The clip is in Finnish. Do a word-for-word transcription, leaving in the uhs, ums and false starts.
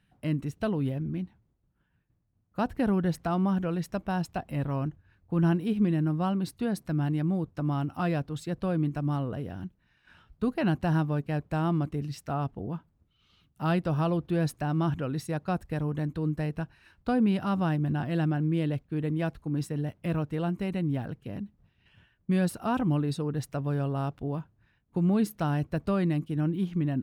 entistä lujemmin. Katkeruudesta on mahdollista päästä eroon, kunhan ihminen on valmis työstämään ja muuttamaan ajatus- ja toimintamallejaan. Tukena tähän voi käyttää ammatillista apua. Aito halu työstää mahdollisia katkeruuden tunteita toimii avaimena elämän mielekkyyden jatkumiselle erotilanteiden jälkeen. Myös armollisuudesta voi olla apua, kun muistaa, että toinenkin on ihminen